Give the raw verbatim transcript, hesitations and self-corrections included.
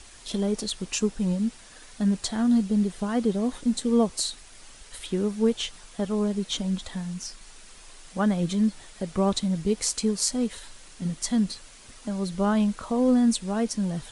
Chelators were trooping in, and the town had been divided off into lots, a few of which had already changed hands. One agent had brought in a big steel safe and a tent, and was buying coal lands right and left.